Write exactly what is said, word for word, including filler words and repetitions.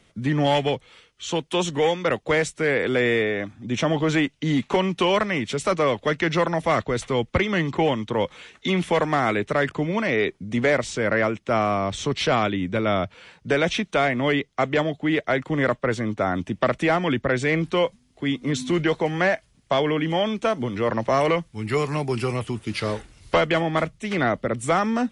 di nuovo sotto sgombero. Queste le, diciamo così, i contorni. C'è stato qualche giorno fa questo primo incontro informale tra il comune e diverse realtà sociali della, della città, e noi abbiamo qui alcuni rappresentanti. Partiamo, li presento qui in studio con me. Paolo Limonta, buongiorno Paolo. Buongiorno, buongiorno a tutti, ciao. Poi abbiamo Martina Perzam.